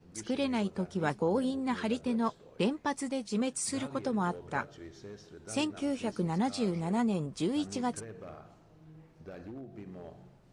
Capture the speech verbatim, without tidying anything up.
作れないときは強引な張り手の連発で自滅することもあった。せんきゅうひゃくななじゅうななねんじゅういちがつ